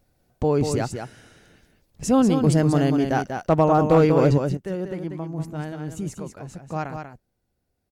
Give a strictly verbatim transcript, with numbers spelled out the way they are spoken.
pois. pois ja se on se niinku semmoinen, mitä tavallaan toivoisi. Sitten jotenkin mä muistan aina siskon kanssa karat.